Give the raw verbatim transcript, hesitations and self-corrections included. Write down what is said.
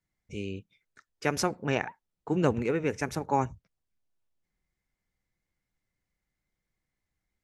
thì chăm sóc mẹ cũng đồng nghĩa với việc chăm sóc con.